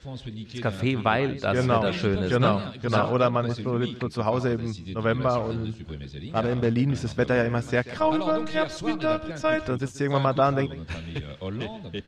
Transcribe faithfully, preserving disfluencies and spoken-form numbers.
das Café, weil das genau, Wetter schön ist. Genau, ne? genau. Oder man ist nur, nur zu Hause im November und gerade in Berlin ist das Wetter ja immer sehr grau über Herbst, Winterzeit. Dann sitzt du irgendwann mal da und denkt,